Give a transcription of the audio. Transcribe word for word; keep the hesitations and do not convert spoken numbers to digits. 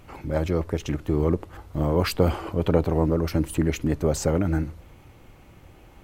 баа жоопкерчиликтүү болуп ошто отура турган болуп ошентип сүйлөштү нетип атсагынан